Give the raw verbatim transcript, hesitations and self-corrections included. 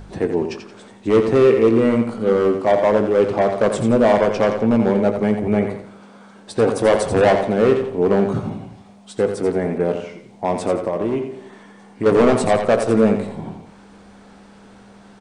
թե ոչ։ Եթե ելի ենք կատարելու այդ հատկացումները, առաջարկում եմ, օրինակ մենք ունենք ստեղծված հողակներ, որոնք ստեղծվել են դեռ անցյալ տարի, եւ որոնց հատկացրել ենք